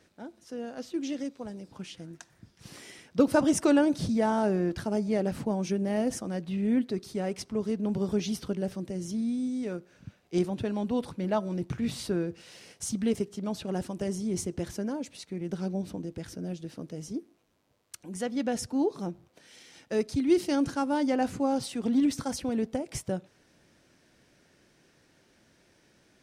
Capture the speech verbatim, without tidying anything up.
Hein, c'est à suggérer pour l'année prochaine. Donc Fabrice Collin, qui a euh, travaillé à la fois en jeunesse, en adulte, qui a exploré de nombreux registres de la fantaisie, euh, et éventuellement d'autres, mais là on est plus euh, ciblé effectivement sur la fantaisie et ses personnages, puisque les dragons sont des personnages de fantaisie. Xavier Bascour, euh, qui lui fait un travail à la fois sur l'illustration et le texte.